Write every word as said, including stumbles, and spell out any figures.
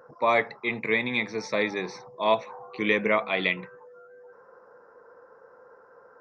part in training exercises off Culebra Island.